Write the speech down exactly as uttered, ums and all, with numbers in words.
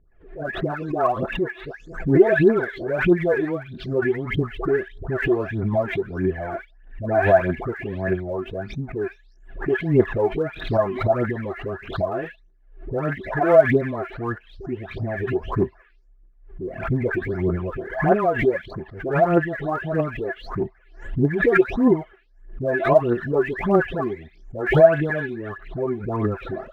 We had here, and I think that it was just really interesting script. Quickly was in market that we had. And I had it quickly having more attention to quickly a focus. So I'm kind of getting my first side. How do I get my first piece of navigable script? Yeah, I think that's a good way to look at it. How do I get script? So how do I get like how do I get script? If you get a proof, then other, like the concept, like how I get into your forty dollar slot.